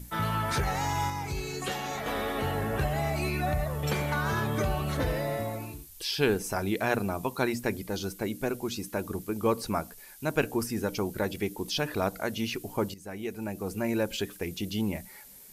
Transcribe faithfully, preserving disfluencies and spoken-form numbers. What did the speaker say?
trzy. Sali Erna, wokalista, gitarzysta i perkusista grupy Godsmack. Na perkusji zaczął grać w wieku trzech lat, a dziś uchodzi za jednego z najlepszych w tej dziedzinie.